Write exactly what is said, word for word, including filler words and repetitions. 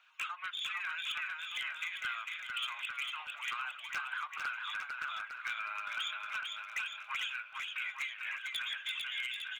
他们虽然是建立了少数民族武装，但他们的身份，呃，身份是不是不是列为这是其一。